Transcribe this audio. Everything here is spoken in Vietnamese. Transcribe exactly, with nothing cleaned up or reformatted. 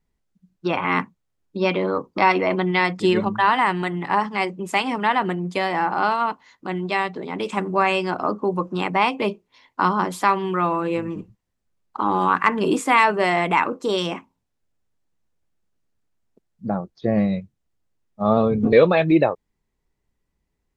Dạ, dạ được. Rồi vậy mình à, Cái chiều hôm đó là mình à, ngày sáng ngày hôm đó là mình chơi ở mình cho tụi nhỏ đi tham quan ở khu vực nhà bác đi. Ờ, xong rồi ờ, anh nghĩ sao về đảo chè? đảo chè. Ờ, nếu mà em đi đảo